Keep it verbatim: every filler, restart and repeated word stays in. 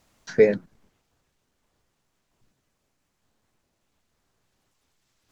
فين؟